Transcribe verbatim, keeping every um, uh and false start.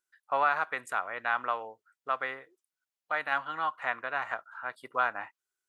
เพราะว่าถ้าเป็นสระว่ายน้ำเราเราไปว่ายน้ำข้างนอกแทนก็ได้ครับถ้าคิดว่านะ